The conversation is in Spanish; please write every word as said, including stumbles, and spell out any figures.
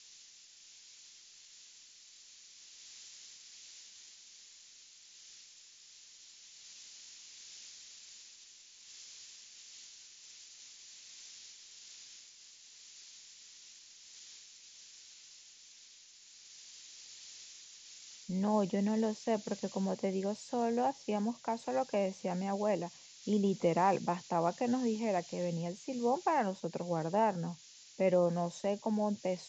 No, yo no lo sé, porque como te digo, solo hacíamos caso a lo que decía mi abuela. Y literal, bastaba que nos dijera que venía el silbón para nosotros guardarnos. Pero no sé cómo empezó